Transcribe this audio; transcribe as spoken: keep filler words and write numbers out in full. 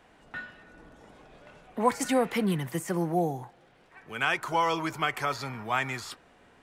What is your opinion of the Civil War? When I quarrel with my cousin, wine is